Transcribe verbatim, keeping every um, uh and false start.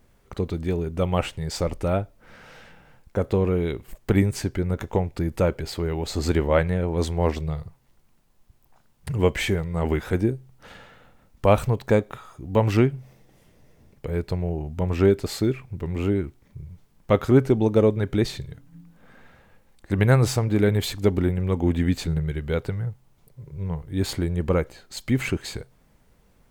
кто-то делает домашние сорта, которые, в принципе, на каком-то этапе своего созревания, возможно, вообще на выходе, пахнут как бомжи. Поэтому бомжи — это сыр, бомжи покрыты благородной плесенью. Для меня, на самом деле, они всегда были немного удивительными ребятами. Ну, если не брать спившихся,